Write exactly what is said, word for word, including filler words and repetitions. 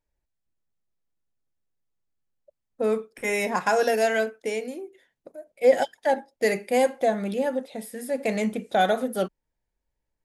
اوكي، هحاول اجرب تاني. ايه اكتر تركية بتعمليها بتحسسك ان انتي بتعرفي تظبطي؟